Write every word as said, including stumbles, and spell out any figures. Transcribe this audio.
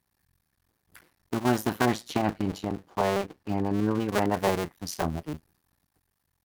It was the first championship played in a newly renovated facility.